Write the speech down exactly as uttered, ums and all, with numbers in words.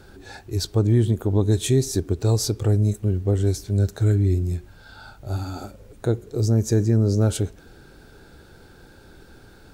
Из подвижника благочестия пытался проникнуть в божественное откровение. Как, знаете, один из наших